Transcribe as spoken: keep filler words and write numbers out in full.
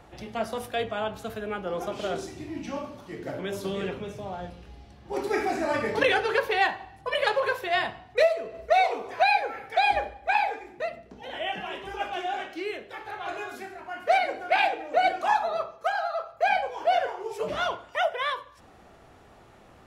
A gente tá só ficar aí parado, não precisa fazer nada não, só pra... Você que idiota, por quê, cara? Começou, já começou a live. Pô, tu vai fazer live aqui? Obrigado pelo café! Obrigado pelo café! Milho! Milho! Milho! Milho! Milho! Pera aí, pai, tô trabalhando aqui! Tá trabalhando, você trabalha... Milho! Milho! Milho! Milho! Milho! Milho! João! É o bravo!